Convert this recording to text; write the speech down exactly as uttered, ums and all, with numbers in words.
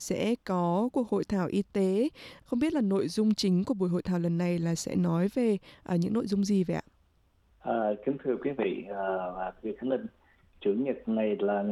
sẽ có cuộc hội thảo y tế. Không biết là nội dung chính của buổi hội thảo lần này là sẽ nói về uh, những nội dung gì vậy ạ? À, kính thưa quý vị uh, và quý vị khán linh, Chủ nhật này là